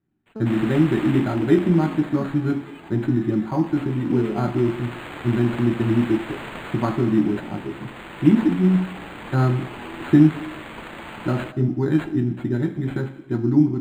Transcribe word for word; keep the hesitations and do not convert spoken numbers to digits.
Wenn sie Getränke illegal im Vaping-Markt geschlossen wird, wenn sie mit ihren Pouches in die U S A dürfen und wenn sie mit dem Tobacco in die U S A dürfen. Risiken ähm, sind, dass im U S im Zigarettengeschäft der Volumen